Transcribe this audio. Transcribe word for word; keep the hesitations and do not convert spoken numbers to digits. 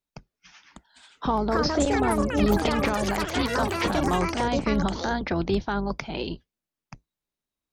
何老師問現正在荔枝角長茂街勸學生早啲返屋企